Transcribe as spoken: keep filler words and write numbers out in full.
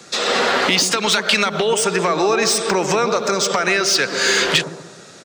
E estamos aqui na Bolsa de Valores provando a transparência de